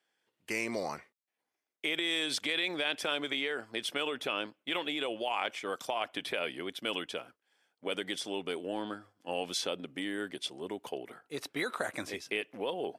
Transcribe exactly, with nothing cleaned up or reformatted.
game on. It is getting that time of the year. It's Miller time. You don't need a watch or a clock to tell you. It's Miller time. Weather gets a little bit warmer. All of a sudden, the beer gets a little colder. It's beer cracking season. It, it whoa,